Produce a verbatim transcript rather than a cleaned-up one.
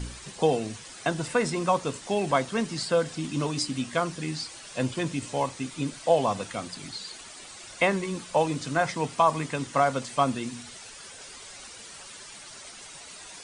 coal and the phasing out of coal by twenty thirty in O E C D countries and twenty forty in all other countries, ending all international public and private funding